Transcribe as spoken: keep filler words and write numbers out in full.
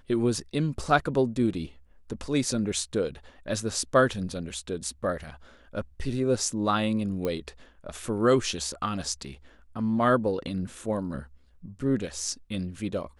It was implacable duty. The police understood, as the Spartans understood Sparta, a pitiless lying in wait, a ferocious honesty, a marble informer, Brutus in Vidocq.